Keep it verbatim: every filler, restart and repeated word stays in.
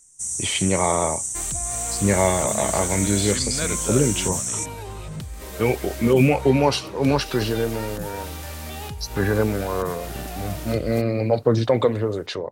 Et finir à, finir à, à vingt-deux heures, ça c'est le problème, tu vois. Mais au, mais au moins, au moins, je, au moins, je peux gérer mon, je peux gérer mon, euh, mon, mon- mon emploi du temps comme je veux, tu vois.